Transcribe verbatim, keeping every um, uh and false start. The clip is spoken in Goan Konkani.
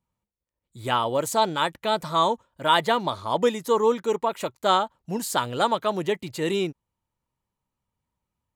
ह्या वर्सा नाटकांत हांव राजा महाबलीचो रोल करपाक शकतां म्हूण सांगलां म्हाका म्हज्या टीचरीन.